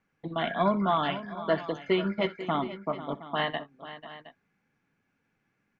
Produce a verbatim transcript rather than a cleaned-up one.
in my own mind that the thing had come from the planet.